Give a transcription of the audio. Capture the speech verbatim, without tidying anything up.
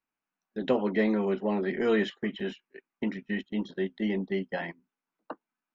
The doppelganger was one of the earliest creatures introduced into the D and D game.